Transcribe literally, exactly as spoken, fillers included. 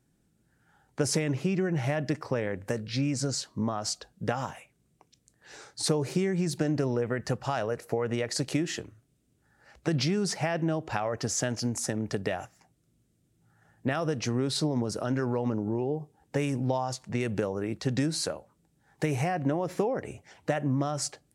The Sanhedrin had declared that Jesus must die. So here he's been delivered to Pilate for the execution. The Jews had no power to sentence him to death. Now that Jerusalem was under Roman rule, they lost the ability to do so. They had no authority. That must